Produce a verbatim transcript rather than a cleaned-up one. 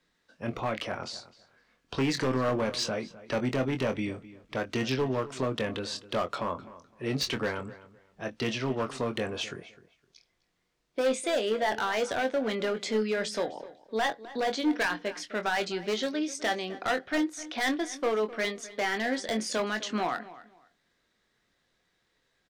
and podcasts, please go to our website, w w w dot digital workflow dentist dot com, at Instagram at Digital Workflow Dentistry. They say that eyes are the window to your soul. Let Legend Graphics provide you visually stunning art prints, canvas photo prints, banners, and so much more.